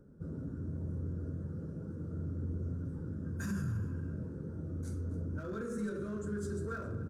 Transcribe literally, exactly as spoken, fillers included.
Now, what is the adulteress as well?